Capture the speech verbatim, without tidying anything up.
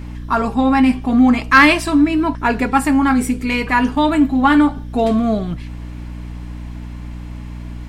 a los jóvenes comunes, a esos mismos, al que pasa en una bicicleta, al joven cubano común.